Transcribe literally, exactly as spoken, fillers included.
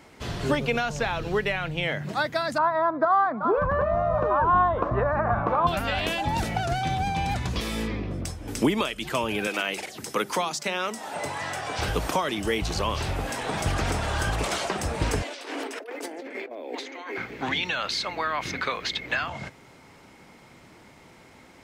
freaking us out, and we're down here. All right, guys, I am done. Woohoo! Yeah. Going, man. We might be calling it a night, but across town, the party rages on. Rena, somewhere off the coast. Now?